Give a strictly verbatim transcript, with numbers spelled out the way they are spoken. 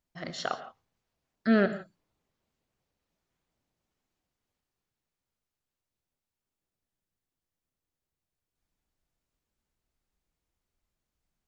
很少。嗯，